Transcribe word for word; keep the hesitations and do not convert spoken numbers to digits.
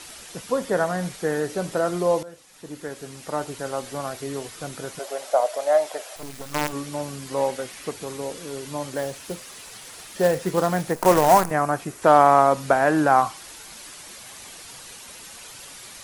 E poi chiaramente sempre all'ovest, ripeto, in pratica è la zona che io ho sempre frequentato, neanche il sud, non, non l'ovest, proprio lo- eh, non l'est. C'è sicuramente Colonia, una città bella.